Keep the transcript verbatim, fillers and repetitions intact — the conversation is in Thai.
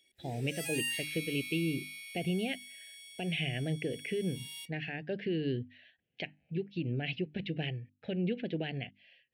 ของ metabolic flexibility แต่ทีเนี้ยปัญหามันเกิดขึ้นนะคะก็คือจากยุคหินมายุคปัจจุบันคนยุคปัจจุบันน่ะ